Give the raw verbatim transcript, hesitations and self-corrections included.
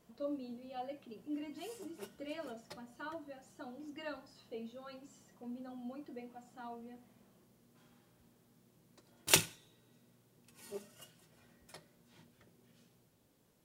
tomilho e alecrim. Ingredientes estrelas com a sálvia são os grãos, feijões, combinam muito bem com a sálvia.